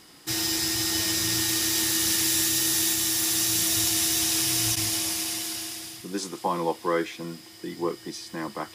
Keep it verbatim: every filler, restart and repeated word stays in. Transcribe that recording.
So this is the final operation. The workpiece is now back